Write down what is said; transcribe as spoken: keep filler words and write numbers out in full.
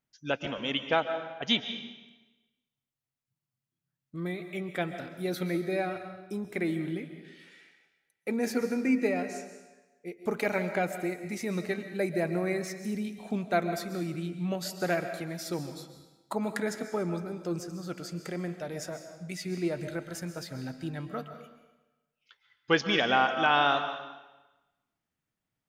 Latinoamérica allí. Me encanta y es una idea increíble. En ese orden de ideas, eh, porque arrancaste diciendo que la idea no es ir y juntarnos, sino ir y mostrar quiénes somos. ¿Cómo crees que podemos entonces nosotros incrementar esa visibilidad y representación latina en Broadway? Pues mira, la, la,